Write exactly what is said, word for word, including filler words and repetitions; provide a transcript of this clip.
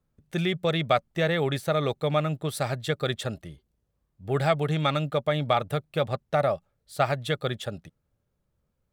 ତିତ୍‌ଲୀ ପରି ବାତ୍ୟାରେ ଓଡ଼ିଶାର ଲୋକମାନଙ୍କୁ ସାହାଯ୍ୟ କରିଛନ୍ତି । ବୁଢ଼ାବୁଢ଼ୀମାନଙ୍କ ପାଇଁ ବାର୍ଦ୍ଧକ୍ୟ ଭତ୍ତାର ସାହାଯ୍ୟ କରିଛନ୍ତି ।